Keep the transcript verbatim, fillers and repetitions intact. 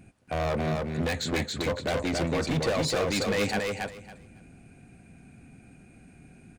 Um, next week, we'll talk about these in more detail, so these may have...